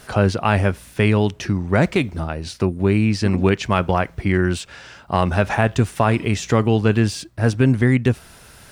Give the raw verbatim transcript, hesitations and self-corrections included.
because I have failed to recognize the ways in which my Black peers um, have had to fight a struggle that is has been very difficult.